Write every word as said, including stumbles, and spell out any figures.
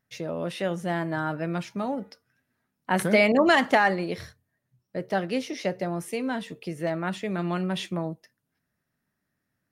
שאושר זה הנאה ומשמעות. אז כן. תהנו מהתהליך, ותרגישו שאתם עושים משהו, כי זה משהו עם המון משמעות.